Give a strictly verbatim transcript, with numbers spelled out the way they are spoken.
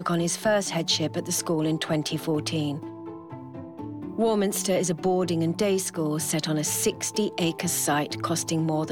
on his first headship at the school in twenty fourteen. Warminster is a boarding and day school set on a sixty acre site costing more than